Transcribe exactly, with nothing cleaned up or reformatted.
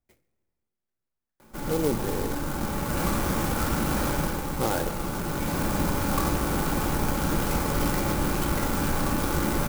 なので、はい。